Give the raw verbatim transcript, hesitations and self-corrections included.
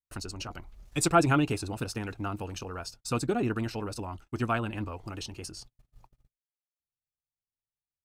preferences when shopping. It's surprising how many cases won't fit a standard non-folding shoulder rest, so it's a good idea to bring your shoulder rest along with your violin and bow when auditioning cases.